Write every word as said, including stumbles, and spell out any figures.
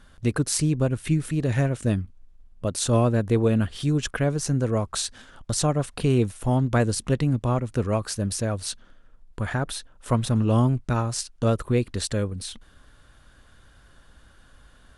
They could see but a few feet ahead of them, but saw that they were in a huge crevice in the rocks, a sort of cave formed by the splitting apart of the rocks themselves, perhaps from some long past earthquake disturbance.